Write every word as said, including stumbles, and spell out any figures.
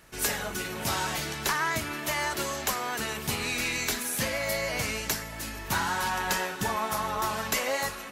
Tell me why I never wanna hear you say I want it.